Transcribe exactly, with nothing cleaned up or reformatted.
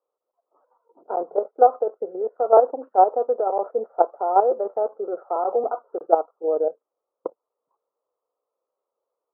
Ein Testlauf der Zivilverwaltung scheiterte daraufhin fatal, weshalb die Befragung abgesagt wurde.